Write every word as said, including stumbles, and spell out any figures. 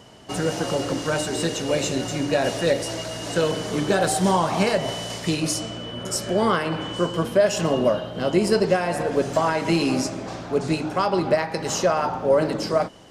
Centrifugal compressor situation that you've got to fix. So you've got a small head piece, spline for professional work. Now these are the guys that would buy these, would be probably back at the shop or in the truck.